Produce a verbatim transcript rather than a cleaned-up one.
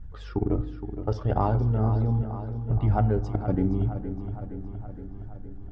Volksschule, das Realgymnasium und die Handelsakademie.